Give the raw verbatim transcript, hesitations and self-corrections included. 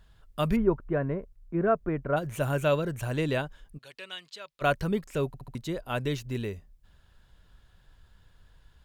अभियोक्त्याने Ierapetra जहाजावर झालेल्या घटनांच्या प्राथमिक चौकशीचे आदेश दिले.